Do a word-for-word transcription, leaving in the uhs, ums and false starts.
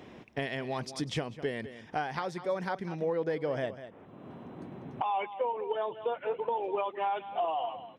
and, and wants to jump in. Uh, how's it going? Happy Memorial Day. Go ahead. Uh, it's going well, it's going well, guys. Uh,